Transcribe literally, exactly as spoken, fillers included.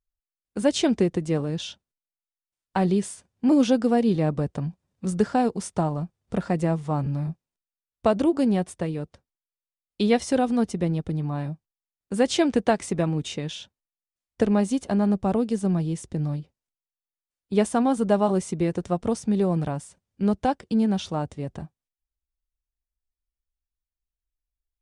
Зачем ты это делаешь? Алис, мы уже говорили об этом. Вздыхаю устало, проходя в ванную. Подруга не отстает. И я все равно тебя не понимаю. Зачем ты так себя мучаешь? Тормозить она на пороге за моей спиной. Я сама задавала себе этот вопрос миллион раз, но так и не нашла ответа.